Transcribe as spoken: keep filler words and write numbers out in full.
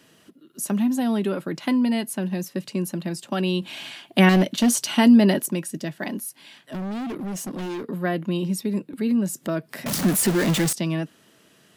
Sometimes I only do it for ten minutes, sometimes fifteen, sometimes twenty, and just ten minutes makes a difference. Omid recently read me, he's reading reading this book, and it's super interesting, and